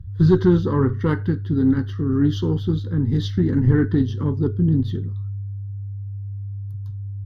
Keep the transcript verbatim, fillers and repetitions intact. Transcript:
Visitors are attracted to the natural resources and history and heritage of the peninsula.